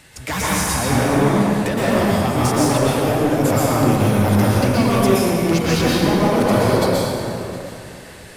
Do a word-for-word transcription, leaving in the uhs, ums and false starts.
Gastteilnehmer, der dann auch abends dann gemacht hat, die gemacht hat, die Besprechung mit den Leuten.